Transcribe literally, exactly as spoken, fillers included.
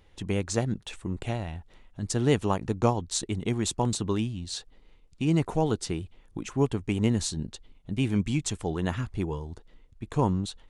to be exempt from care, and to live like the gods in irresponsible ease, the inequality, which would have been innocent and even beautiful in a happy world, becomes,